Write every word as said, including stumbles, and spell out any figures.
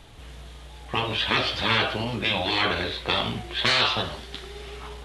From Shastratum the word has come, Shasanam.